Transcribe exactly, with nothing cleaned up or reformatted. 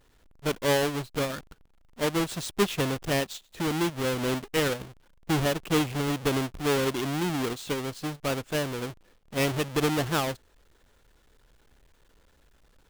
But all was dark, although suspicion attached to a Negro named Aaron, who had occasionally been employed in menial services by the family, and had been in the house